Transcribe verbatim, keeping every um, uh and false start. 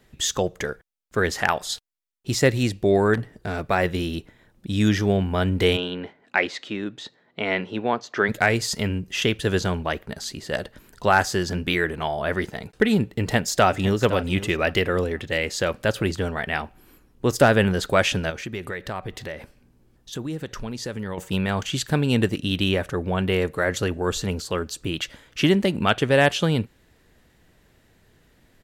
sculptor for his house. He said he's bored uh, by the usual mundane ice cubes, and he wants to drink ice in shapes of his own likeness, he said. Glasses and beard and all, everything. Pretty in- intense stuff. You can look up on YouTube. I did earlier today, so that's what he's doing right now. Let's dive into this question, though. Should be a great topic today. So we have a twenty-seven-year-old female. She's coming into the E D after one day of gradually worsening slurred speech. She didn't think much of it, actually, and